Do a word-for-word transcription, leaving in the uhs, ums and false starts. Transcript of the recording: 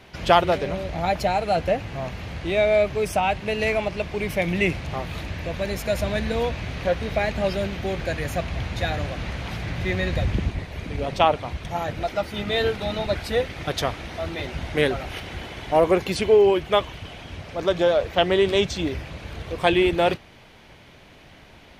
चार दांत है ना? हाँ चार दांत है। हाँ। ये कोई साथ में लेगा मतलब पूरी फैमिली, हाँ, तो अपन इसका समझ लो थर्टी फाइव थाउजेंड कोट कर रहे हैं सब चारों का, फीमेल का भी। चार का? हाँ, मतलब फीमेल दोनों बच्चे। अच्छा। और मेल मेल और अगर किसी को इतना मतलब फैमिली नहीं चाहिए तो खाली नर